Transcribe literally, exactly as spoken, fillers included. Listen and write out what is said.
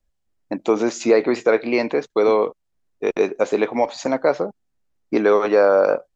Entonces, si hay que visitar a clientes, puedo eh, hacerle home office en la casa y luego ya